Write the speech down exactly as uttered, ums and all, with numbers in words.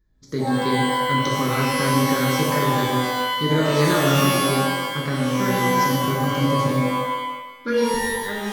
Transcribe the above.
Técniche untuk olahraga di Jurassic Carolina. Yo creo que ya no, porque acá en Puebla es un poco bastante frío. Pero